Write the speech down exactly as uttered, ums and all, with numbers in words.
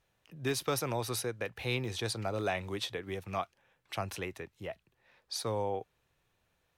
this person also said that pain is just another language that we have not translated yet. So